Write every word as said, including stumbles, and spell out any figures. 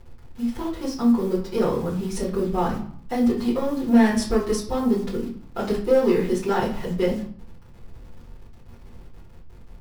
He thought his uncle looked ill when he said goodbye, and the old man spoke despondently of the failure his life had been.